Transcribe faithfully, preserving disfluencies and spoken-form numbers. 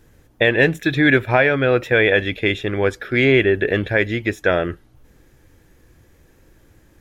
An institute of higher military education was created in Tajikistan.